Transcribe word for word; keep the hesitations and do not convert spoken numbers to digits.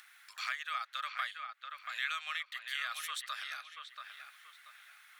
ଭାଇର ଆଦର ପାଇ ନୀଳମଣି ଟିକିଏ ଆଶ୍ୱସ୍ତ ହେଲା।